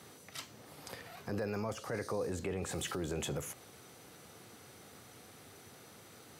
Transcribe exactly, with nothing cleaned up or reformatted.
And then the most critical is getting some screws into the